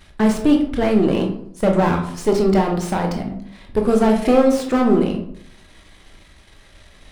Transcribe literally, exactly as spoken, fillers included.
"I speak plainly," said Ralph, sitting down beside him, "because I feel strongly."